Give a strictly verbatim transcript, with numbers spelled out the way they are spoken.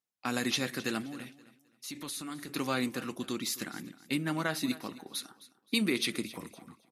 Alla ricerca dell'amore si possono anche trovare interlocutori strani e innamorarsi di qualcosa, invece che di qualcuno.